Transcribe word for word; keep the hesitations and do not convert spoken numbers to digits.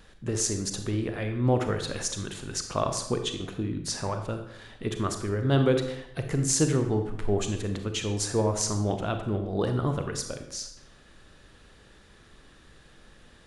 This seems to be a moderate estimate for this class, which includes, however, it must be remembered, a considerable proportion of individuals who are somewhat abnormal in other respects.